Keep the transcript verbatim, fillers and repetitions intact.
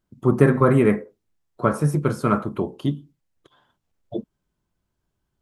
poter guarire qualsiasi persona tu tocchi.